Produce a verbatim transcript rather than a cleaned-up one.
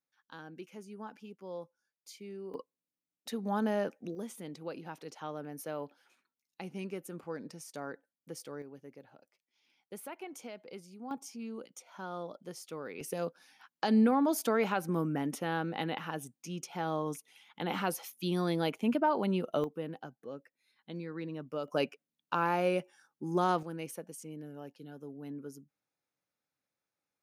um, because you want people to to want to listen to what you have to tell them. And so I think it's important to start the story with a good hook. The second tip is you want to tell the story. So a normal story has momentum and it has details and it has feeling. Like think about when you open a book and you're reading a book. Like I love when they set the scene and they're like, you know, the wind was